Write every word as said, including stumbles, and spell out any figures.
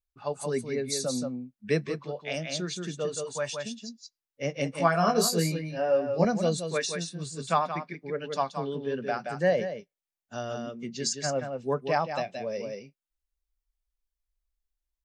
hopefully, hopefully give some, some biblical answers to those questions. questions. And, and quite and honestly, uh, one of those questions was the topic that we're going to talk a little bit about today. Um, it just, it just kind of worked out that way.